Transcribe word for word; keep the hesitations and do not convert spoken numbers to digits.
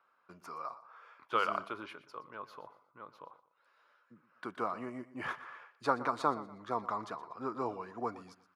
选择啦。对啦，就是选择，没有错，没有错。对对啊，因为因为因为像你刚像像我们刚刚讲了，热热火一个问题